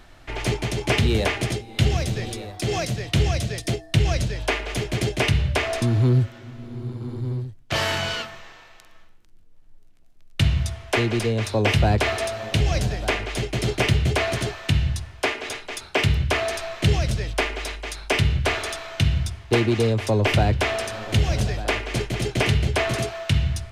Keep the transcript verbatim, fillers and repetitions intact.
Yeah. Poison, poison, poison, poison. Mm-hmm. Mm-hmm. Baby, they in full effect. Poison. Poison. Baby, they in full effect.